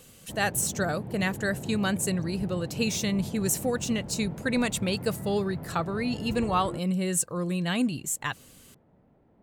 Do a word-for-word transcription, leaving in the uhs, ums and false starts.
that stroke, and after a few months in rehabilitation, he was fortunate to pretty much make a full recovery even while in his early nineties. At